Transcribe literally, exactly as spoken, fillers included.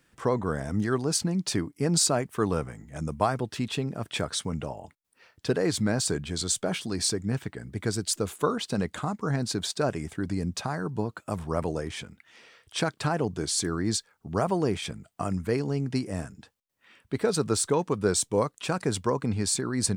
program, you're listening to Insight for Living and the Bible teaching of Chuck Swindoll. Today's message is especially significant because it's the first in a comprehensive study through the entire book of Revelation. Chuck titled this series, Revelation, Unveiling the End. Because of the scope of this book, Chuck has broken his series in